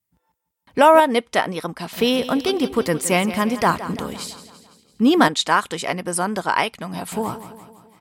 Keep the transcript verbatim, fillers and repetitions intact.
Laura nippte an ihrem Kaffee und ging die potenziellen Kandidaten durch. Niemand stach durch eine besondere Eignung hervor.